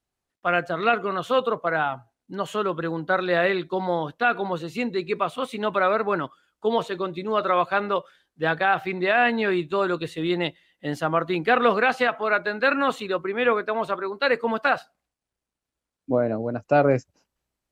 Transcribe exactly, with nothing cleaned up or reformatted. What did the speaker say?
para charlar con nosotros, para no solo preguntarle a él cómo está, cómo se siente y qué pasó, sino para ver, bueno, cómo se continúa trabajando de acá a fin de año y todo lo que se viene en San Martín. Carlos, gracias por atendernos y lo primero que te vamos a preguntar es ¿cómo estás? Bueno, buenas tardes.